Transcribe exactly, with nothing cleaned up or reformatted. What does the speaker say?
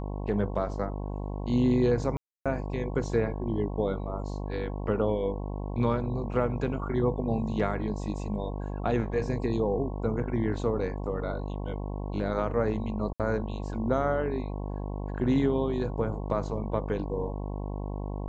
que me pasa. Y de esa manera es que empecé a escribir poemas, eh, pero no, no- realmente no escribo como un diario en sí, sino hay veces que digo, "Uh, tengo que escribir sobre esto, ¿verdad?" Y me, le agarro ahí mi nota de mi celular y escribo y después paso en papel todo.